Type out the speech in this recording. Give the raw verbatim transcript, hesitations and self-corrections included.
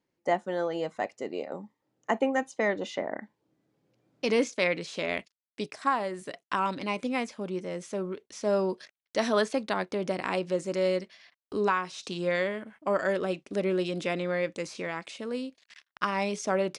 definitely affected you. I think that's fair to share. It is fair to share because, um, and I think I told you this. So, so the holistic doctor that I visited last year, or, or like literally in January of this year, actually, I started